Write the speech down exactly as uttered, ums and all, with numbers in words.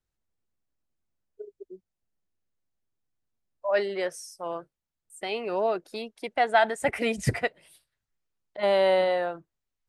Olha só. Senhor, que, que pesada essa crítica. É,